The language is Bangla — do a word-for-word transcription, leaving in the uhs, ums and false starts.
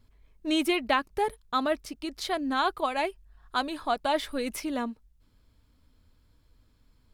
নিজের ডাক্তার আমার চিকিৎসা না করায় আমি হতাশ হয়েছিলাম।